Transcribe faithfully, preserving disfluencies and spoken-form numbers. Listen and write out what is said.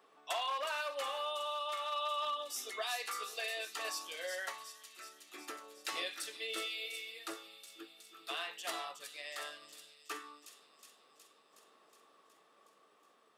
All I want's the right to live, mister. Give to me my job again.